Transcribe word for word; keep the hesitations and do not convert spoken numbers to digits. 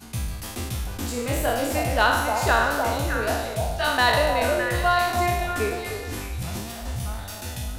ਜਿਵੇਂ ਸਮੇਂ ਸਿਰ ਕਲਾਸ ਵਿੱਚ ਸ਼ਾਮਲ ਨਹੀਂ ਹੋਇਆ ਤਾਂ ਮੈਡਮ ਮੈਨੂੰ ਇਨਵਾਈਟ